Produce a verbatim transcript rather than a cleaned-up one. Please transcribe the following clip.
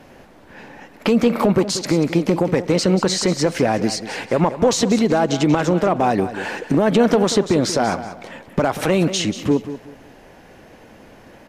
Quem tem, quem tem competência nunca se sente desafiado. É uma possibilidade de mais um trabalho. Não adianta você pensar para frente, pro,